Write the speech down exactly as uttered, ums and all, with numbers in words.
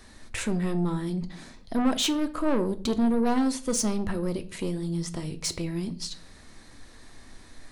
from her mind, and what she recalled did not arouse the same poetic feeling as they experienced.